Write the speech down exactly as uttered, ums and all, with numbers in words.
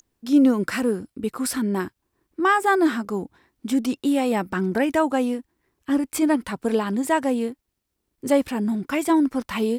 गिनो ओंखारो बेखौ सान्ना, मा जानो हागौ जुदि ए.आइ.आ बांद्राय दावगायो आरो थिरांथाफोर लानो जागायो, जायफ्रा नंखाय जाउनफोर थायो।